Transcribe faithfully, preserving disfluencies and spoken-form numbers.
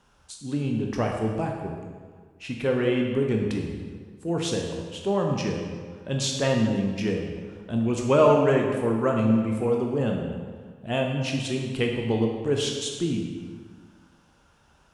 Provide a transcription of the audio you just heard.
leaned a trifle backward. She carried brigantine, foresail, storm jib, and standing jib, and was well rigged for running before the wind, and she seemed capable of brisk speed.